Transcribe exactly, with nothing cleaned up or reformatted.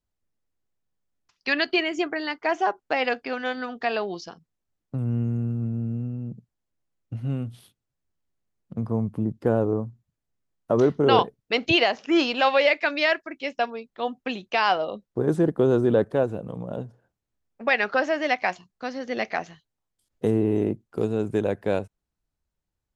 Que uno tiene siempre en la casa, pero que uno nunca lo usa. Mm, ujú, complicado. A ver, pero No, mentiras, sí, lo voy a cambiar porque está muy complicado. puede ser cosas de la casa nomás. Bueno, cosas de la casa, cosas de la casa. Eh, cosas de la casa.